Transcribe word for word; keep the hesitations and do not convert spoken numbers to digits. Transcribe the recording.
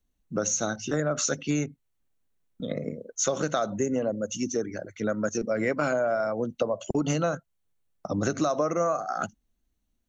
بس هتلاقي نفسك ايه، يعني ساخط على الدنيا لما تيجي ترجع. لكن لما تبقى جايبها وانت مطحون هنا، اما تطلع بره